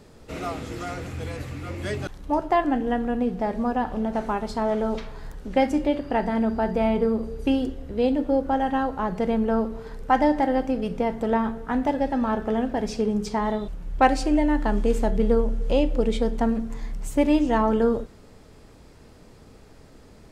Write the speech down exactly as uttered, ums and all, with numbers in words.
మోత్తాడ్ మండలంలోని ధర్మోరా ఉన్నత పాఠశాలలో గెజిటెడ్ ప్రధానోపాధ్యాయుడు పి వేణుగోపాలరావు ఆధ్వర్యంలో పదవ తరగతి విద్యార్థుల అంతర్గత మార్కులను పరిశీలించారు. పరిశీలన కమిటీ సభ్యులు ఏ పురుషోత్తం, సిరిల్ రావులు